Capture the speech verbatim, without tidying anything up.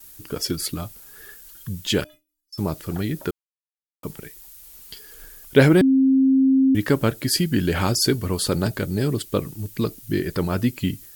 का सिलसिला जारी। समाप्त फरमाइए खबरें। रहबरे अमेरिका पर किसी भी लिहाज से भरोसा न करने और उस पर मुतलक बेएतमादी की